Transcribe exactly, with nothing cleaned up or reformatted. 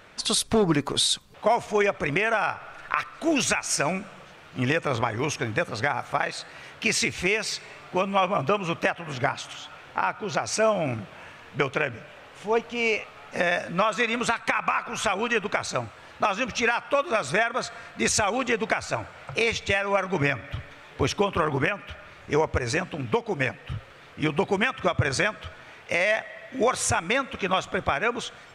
públicos. Qual foi a primeira acusação, em letras maiúsculas, em letras garrafais, que se fez quando nós mandamos o teto dos gastos? A acusação, Beltrame, foi que eh, nós iríamos acabar com saúde e educação. Nós íamos tirar todas as verbas de saúde e educação. Este era o argumento. Pois contra o argumento, eu apresento um documento. E o documento que eu apresento é o orçamento que nós preparamos